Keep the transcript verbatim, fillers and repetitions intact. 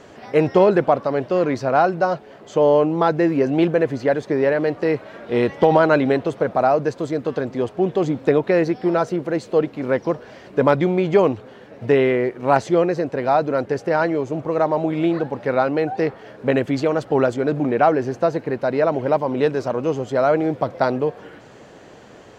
En todo el departamento de Risaralda son más de diez mil beneficiarios que diariamente eh, toman alimentos preparados de estos ciento treinta y dos puntos, y tengo que decir que una cifra histórica y récord de más de un millón de raciones entregadas durante este año. Es un programa muy lindo porque realmente beneficia a unas poblaciones vulnerables. Esta Secretaría de la Mujer, la Familia y el Desarrollo Social ha venido impactando